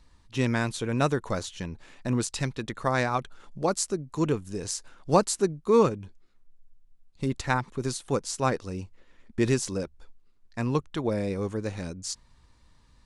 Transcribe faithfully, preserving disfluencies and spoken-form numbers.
Jim answered another question, and was tempted to cry out, "What's the good of this? What's the good?" He tapped with his foot slightly, bit his lip, and looked away over the heads.